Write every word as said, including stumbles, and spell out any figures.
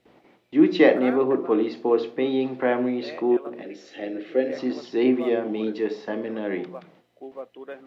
Juchat Neighborhood Police Post, Peiying Primary School, and Saint Francis Xavier Major Seminary.